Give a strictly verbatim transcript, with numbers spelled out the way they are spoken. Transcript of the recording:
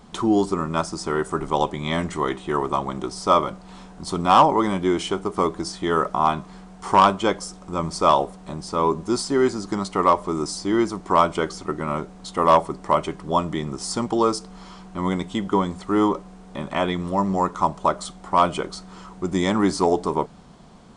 tools that are necessary for developing Android here with on Windows seven. And so now what we're going to do is shift the focus here on projects themselves. And so this series is going to start off with a series of projects that are going to start off with project one being the simplest, and we're going to keep going through and adding more and more complex projects with the end result of a